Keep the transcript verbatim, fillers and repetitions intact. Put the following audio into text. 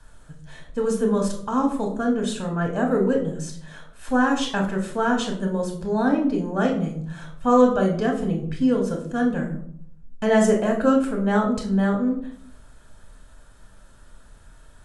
It was the most awful thunderstorm I ever witnessed. Flash after flash of the most blinding lightning, followed by deafening peals of thunder. And as it echoed from mountain to mountain,